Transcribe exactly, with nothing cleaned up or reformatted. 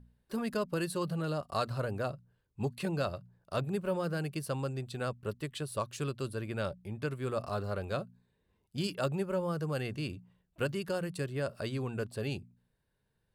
ప్రాథమిక పరిశోధనల ఆధారంగా, ముఖ్యంగా అగ్నిప్రమాదానికి సంబంధించిన ప్రత్యక్ష సాక్షులతో జరిగిన ఇంటర్వ్యూల ఆధారంగా, ఈ అగ్నిప్రమాదం అనేది ప్రతీకార చర్య అయి ఉండవచ్చని